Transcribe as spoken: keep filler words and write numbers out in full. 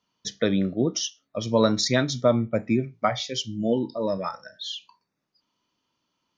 Desprevinguts, els valencians van patir baixes molt elevades.